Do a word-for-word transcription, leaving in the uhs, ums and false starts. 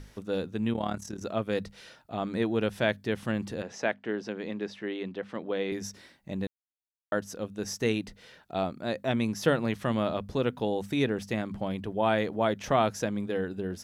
the the nuances of it. Um, it would affect different uh, sectors of industry in different ways and in parts of the state. Um, I, I mean, certainly from a, a political theater standpoint, why why trucks? I mean, there there's